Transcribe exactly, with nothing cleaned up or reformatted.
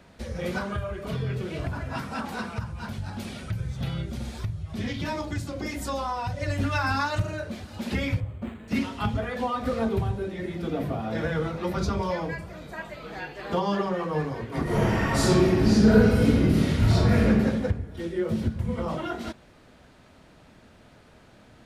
E non me lo ricordo più io. Dedichiamo questo pezzo a Eleanor che ti... avremo anche una domanda di rito da fare. Eh, lo facciamo. No, no, no, no, no. Che Dio. No.